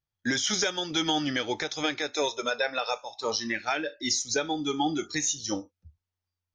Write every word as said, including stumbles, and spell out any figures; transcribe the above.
Le sous-amendement numéro quatre-vingt-quatorze de Madame la rapporteure générale est sous amendement de précision.